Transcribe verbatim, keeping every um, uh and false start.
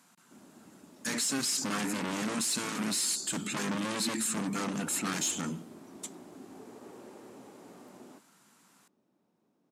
Access my Vimeo service to play music from Bernhard Fleischmann.